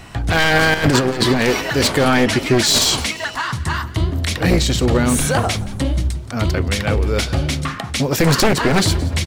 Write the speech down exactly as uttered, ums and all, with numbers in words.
And as always, we're going to hit this guy because he's just all round. I don't really know what the what the things do, to be honest.